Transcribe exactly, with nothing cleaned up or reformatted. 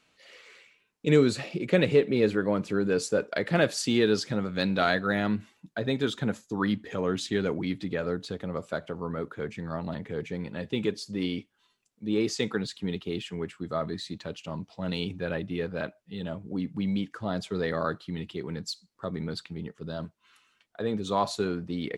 And it was, it kind of hit me as we're going through this, that I kind of see it as kind of a Venn diagram. I think there's kind of three pillars here that weave together to kind of effective remote coaching or online coaching. And I think it's the, the asynchronous communication, which we've obviously touched on plenty, that idea that, you know, we, we meet clients where they are, communicate when it's probably most convenient for them. I think there's also the